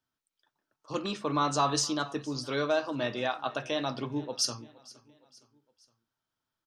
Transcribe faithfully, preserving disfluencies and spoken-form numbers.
Vhodný formát závisí na typu zdrojového média a také na druhu obsahu.